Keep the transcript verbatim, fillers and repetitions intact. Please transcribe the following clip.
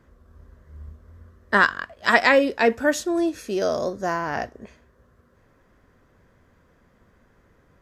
Uh, I, I, I personally feel that